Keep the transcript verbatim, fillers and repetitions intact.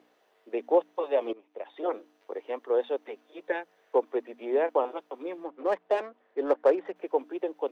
de costos de administración. Por ejemplo, eso te quita competitividad cuando estos mismos no están en los países que compiten con